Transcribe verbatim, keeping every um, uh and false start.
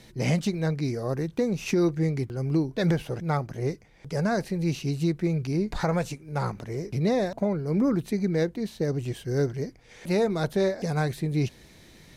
렌칭 난기 어리땡 쇼핑기 럼루 템베서 남브레 게나 신지 시지핑기 파르마직 남브레 이네 콩 럼루를 쓰기 맵디 세브지 서브레 제 마체 게나 신지